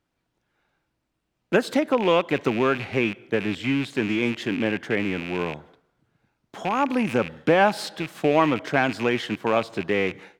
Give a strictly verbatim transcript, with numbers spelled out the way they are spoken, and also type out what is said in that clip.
Let's take a look at the word hate that is used in the ancient Mediterranean world. Probably the best form of translation for us today